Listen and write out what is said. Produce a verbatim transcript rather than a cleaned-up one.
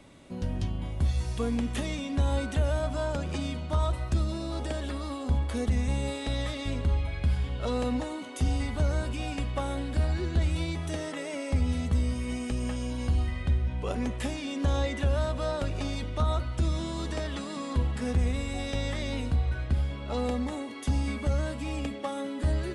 पन्थै नाइद्रवा इपाक्तुदलु खरे अमुक्ति बगी पांगल लैतरे दे पन्थै नाइद्रवा इपाक्तुदलु खरे अमुक्ति बगी पांगल